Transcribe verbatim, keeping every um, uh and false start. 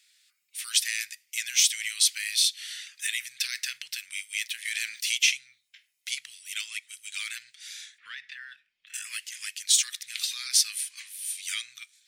firsthand in their studio space. And even Ty Templeton, we, we interviewed him teaching people, you know, like we, we got him right there, like like instructing a class of, of young